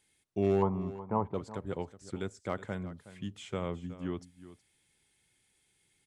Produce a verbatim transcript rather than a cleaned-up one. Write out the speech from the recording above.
Und genau, ich glaube, es gab ja auch zuletzt gar kein Feature-Video